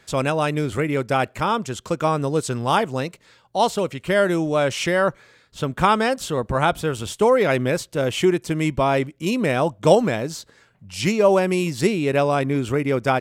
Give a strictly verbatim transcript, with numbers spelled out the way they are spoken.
It's on L I News Radio dot com. Just click on the Listen Live link. Also, if you care to uh, share some comments or perhaps there's a story I missed, uh, shoot it to me by email, Gomez, G O M E Z, at L I News Radio dot com.